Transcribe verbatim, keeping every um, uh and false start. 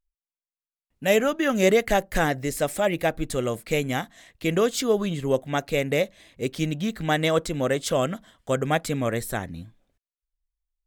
Nairobi ong'ere kaka the Safari Capital of Kenya kendo ochiwo winjruok makende e kind gik ma ne otimore chon kod matimore sani.